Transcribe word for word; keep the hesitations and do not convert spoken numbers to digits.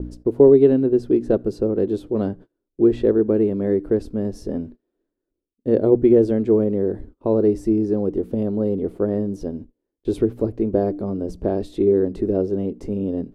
Before we get into this week's episode, I just want to wish everybody a Merry Christmas, and I hope you guys are enjoying your holiday season with your family and your friends, and just reflecting back on this past year in two thousand eighteen, and